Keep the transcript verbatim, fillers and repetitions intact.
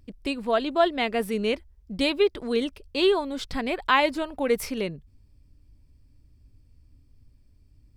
ভিত্তিক ভলিবল ম্যাগাজিনের David Wilk এই অনুষ্ঠানের আয়োজন করেছিলেন।